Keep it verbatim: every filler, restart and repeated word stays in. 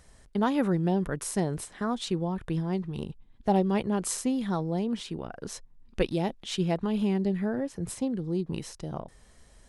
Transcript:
and I have remembered since how she walked behind me, that I might not see how lame she was, but yet she had my hand in hers and seemed to lead me still.